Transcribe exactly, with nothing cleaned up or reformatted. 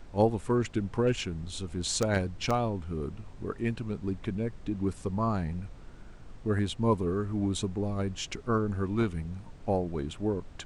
All the first impressions of his sad childhood were intimately connected with the mine, where his mother, who was obliged to earn her living, always worked.